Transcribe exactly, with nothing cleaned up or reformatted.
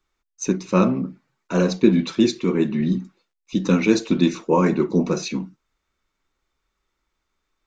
Cette femme, à l'aspect du triste réduit, fit un geste d'effroi et de compassion.